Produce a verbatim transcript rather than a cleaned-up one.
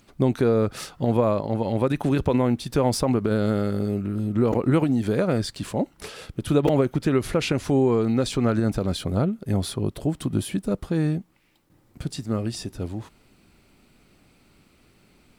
Donc euh, on, va, on, va, on va découvrir pendant une petite heure ensemble ben, leur, leur univers et ce qu'ils font. Mais tout d'abord, on va écouter le Flash Info national et international et on se retrouve tout de suite après. Petite Marie, c'est à vous.